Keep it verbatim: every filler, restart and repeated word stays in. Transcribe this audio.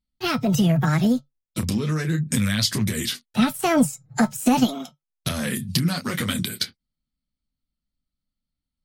What happened to your body? Obliterated in an astral gate. That sounds upsetting. I do not recommend it.